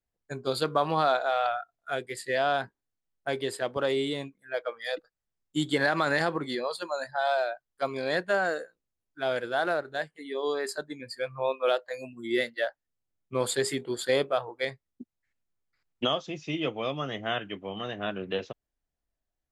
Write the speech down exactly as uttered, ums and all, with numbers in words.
Entonces vamos a, a- a que sea, a que sea por ahí en, en la camioneta. ¿Y quién la maneja? Porque yo no sé manejar camioneta. La verdad, la verdad es que yo esas dimensiones no, no las tengo muy bien ya. No sé si tú sepas o qué. No, sí, sí, yo puedo manejar, yo puedo manejar. De eso